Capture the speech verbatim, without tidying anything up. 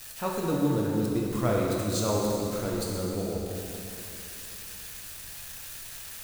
How can the woman who has been praised result in praise no more?